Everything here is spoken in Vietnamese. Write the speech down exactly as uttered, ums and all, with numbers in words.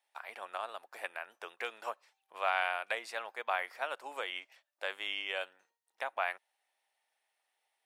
Phải đâu, nó là một cái hình ảnh tượng trưng thôi. Và đây sẽ là một cái bài khá là thú vị, tại vì uh, các bạn